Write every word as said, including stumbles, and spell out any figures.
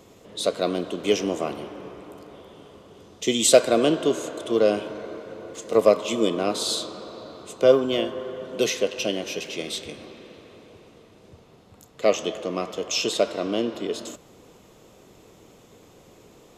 sakramentu bierzmowania, czyli sakramentów, które wprowadziły nas w pełnię doświadczenia chrześcijańskiego. Każdy, kto ma te trzy sakramenty, jest